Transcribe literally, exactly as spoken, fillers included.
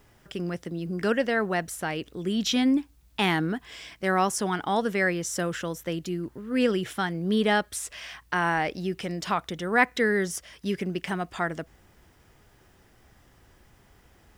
Working with them, you can go to their website, Legion M. They're also on all the various socials. They do really fun meetups. Uh, you can talk to directors. You can become a part of the